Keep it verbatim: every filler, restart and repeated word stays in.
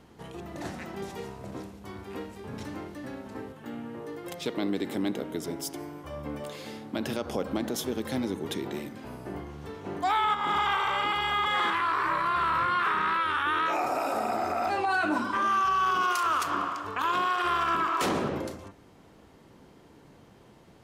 Ich habe mein Medikament abgesetzt. Mein Therapeut meint, das wäre keine so gute Idee.